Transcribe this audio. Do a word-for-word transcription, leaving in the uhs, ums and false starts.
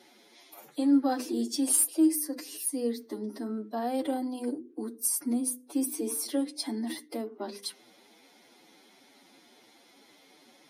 Энэ бол ижилслийг судласан эрдэмтэн Байроны үзснээс тис эсрэг чанартай болж